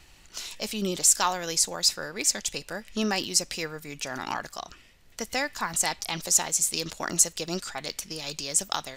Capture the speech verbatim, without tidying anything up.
If you need a scholarly source for a research paper, you might use a peer-reviewed journal article. The third concept emphasizes the importance of giving credit to the ideas of others